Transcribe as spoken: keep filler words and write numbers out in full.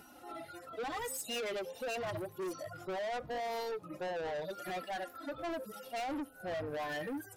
Last year they came out with these adorable bowls, and I got a couple of candy corn ones.